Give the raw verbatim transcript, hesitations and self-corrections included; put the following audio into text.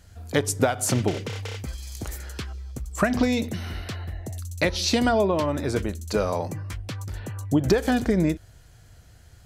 It's that simple. Frankly, H T M L alone is a bit dull. We definitely need